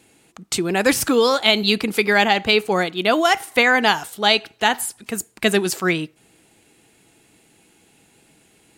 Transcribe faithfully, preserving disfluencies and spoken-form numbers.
to another school and you can figure out how to pay for it. You know what? Fair enough. Like, that's because because it was free.